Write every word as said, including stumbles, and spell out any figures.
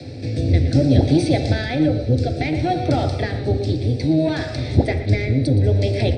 นำข้าวเหนียวที่เสียบไม้ลงคลุกกับแป้งทอดกรอบตราโกกิให้ทั่วจากนั้นจุ่มลงในไข่